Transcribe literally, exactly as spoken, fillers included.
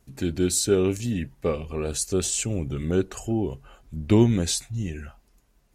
Il est desservi par la station de métro d'Aumesnil.